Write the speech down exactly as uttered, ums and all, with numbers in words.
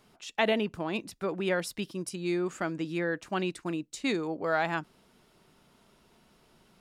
at any point, but we are speaking to you from the year twenty twenty-two, where I have